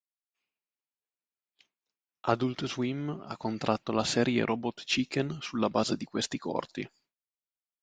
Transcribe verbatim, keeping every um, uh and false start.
Adult Swim ha contratto la serie Robot Chicken sulla base di questi corti.